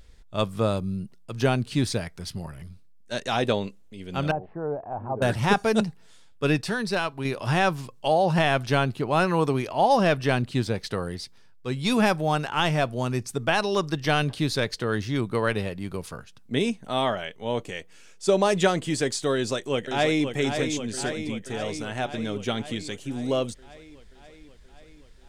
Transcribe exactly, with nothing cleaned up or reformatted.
of um, of John Cusack this morning. I don't even I'm know. I'm not sure how that happened, but it turns out we have all have John Cusack. Well, I don't know whether we all have John Cusack stories, but you have one, I have one. It's the battle of the John Cusack stories. You go right ahead. You go first. Me? All right. Well, okay. So my John Cusack story is like, look, I like, look, pay attention I, to certain I, details, I, and I happen to know John Cusack. He loves...